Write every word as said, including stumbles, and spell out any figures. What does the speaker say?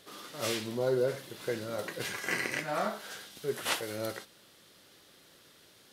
Hou je bij mij weg, ik heb geen haak. Geen haak? Ik heb geen haak.